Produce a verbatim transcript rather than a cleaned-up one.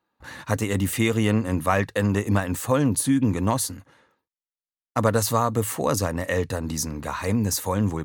hatte er die Ferien in Waldende immer in vollen Zügen genossen. Aber das war bevor seine Eltern diesen geheimnisvollen, wohl